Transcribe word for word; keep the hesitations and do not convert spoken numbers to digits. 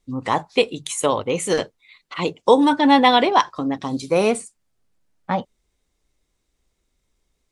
向かっていきそうです。はい。大まかな流れはこんな感じです。はい。